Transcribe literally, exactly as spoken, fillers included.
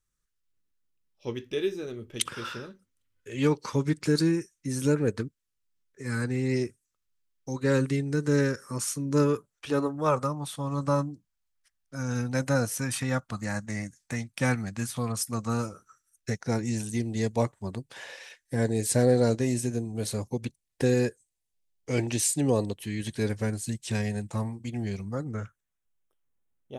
Hobbitleri izledin mi peki peşine? Yok, Hobbitleri izlemedim. Yani o geldiğinde de aslında planım vardı ama sonradan e, nedense şey yapmadı, yani denk gelmedi. Sonrasında da tekrar izleyeyim diye bakmadım. Yani sen herhalde izledin, mesela Hobbit'te öncesini mi anlatıyor Yüzükler Efendisi hikayenin, tam bilmiyorum ben de.